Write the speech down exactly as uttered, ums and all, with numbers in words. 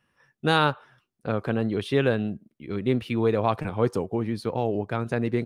那呃，可能有些人有练 P U A 的话，可能还会走过去说：“哦，我刚刚在那边